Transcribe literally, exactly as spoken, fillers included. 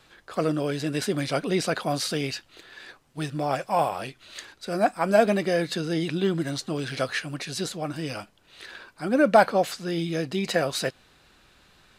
colour noise in this image. At least I can't see it with my eye. So I'm now going to go to the luminance noise reduction, which is this one here. I'm going to back off the uh, detail set.